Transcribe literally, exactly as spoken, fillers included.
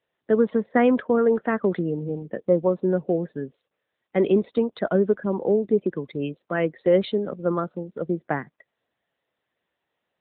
There was the same toiling faculty in him that there was in the horses, an instinct to overcome all difficulties by exertion of the muscles of his back.